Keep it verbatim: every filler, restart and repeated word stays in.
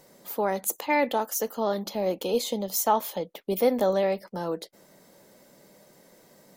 for its paradoxical interrogation of selfhood within the lyric mode.